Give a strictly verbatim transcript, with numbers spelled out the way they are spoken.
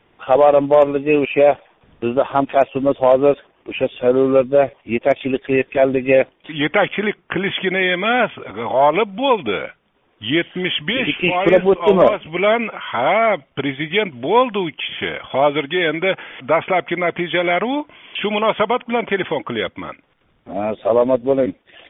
xabarim borligi, o'sha bizning hamkasbimiz hozir o'sha saylovlarda yetakchilik qilayotganligi. Yetakchilik qilishgina emas, g'olib bo'ldi. yetmish besh foiz ovoz bilan ha, prezident bo'ldi u kishi. Hozirgi endi dastlabki natijalari u. Shu munosabat bilan telefon qilyapman. Ha, salomat bo'ling.